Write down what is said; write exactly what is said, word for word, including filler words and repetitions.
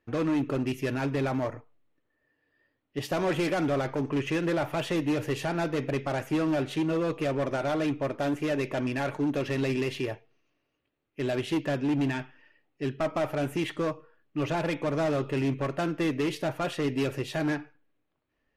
abandono incondicional del amor. Estamos llegando a la conclusión de la fase diocesana de preparación al sínodo que abordará la importancia de caminar juntos en la Iglesia. En la visita ad limina, el Papa Francisco nos ha recordado que lo importante de esta fase diocesana